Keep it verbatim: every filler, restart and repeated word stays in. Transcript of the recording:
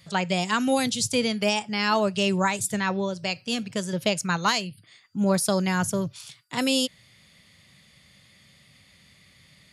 like that. I'm more interested in that now, or gay rights, than I was back then, because it affects my life more so now. So, I mean...